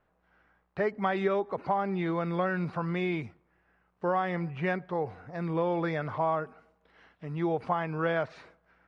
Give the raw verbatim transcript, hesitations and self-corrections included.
Take my yoke upon you and learn from me, for I am gentle and lowly in heart, and you will find rest